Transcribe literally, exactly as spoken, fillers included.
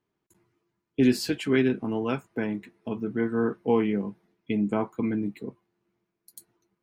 It is situated on the left bank of the river Oglio in Valcamonica.